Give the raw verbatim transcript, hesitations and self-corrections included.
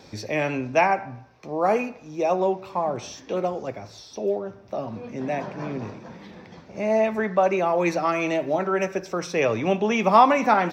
And that bright yellow car stood out like a sore thumb in that community. Everybody always eyeing it, wondering if it's for sale. You won't believe how many times